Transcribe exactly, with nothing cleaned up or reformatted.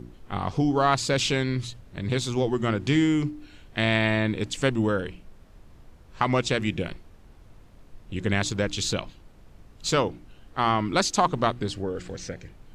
uh, hoorah sessions, and this is what we're going to do, and it's February. How much have you done? You can answer that yourself. So um, let's talk about this word for a second.